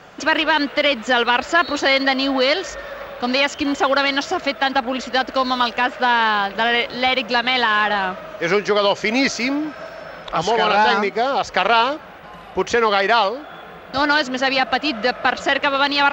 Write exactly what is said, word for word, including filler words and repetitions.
Va arribar amb tretze al Barça, procedent de Newells. Com deies, Quim, segurament no s'ha fet tanta publicitat com en el cas de, de l'Eric Lamela ara. És un jugador finíssim, amb molt bona tècnica, esquerrà, potser no gaire alt. No, no, és més aviat petit. Per cert que va venir a